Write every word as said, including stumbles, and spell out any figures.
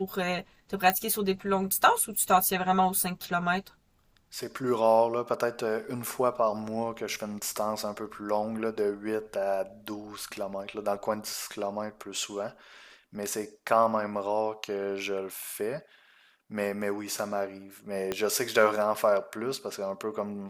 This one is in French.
pour euh, te pratiquer sur des plus longues distances ou tu t'en tiens vraiment aux cinq kilomètres? C'est plus rare, là. Peut-être euh, une fois par mois que je fais une distance un peu plus longue, là, de huit à douze kilomètres, là, dans le coin de dix kilomètres plus souvent. Mais c'est quand même rare que je le fais. Mais, mais oui, ça m'arrive. Mais je sais que je devrais en faire plus parce que un peu comme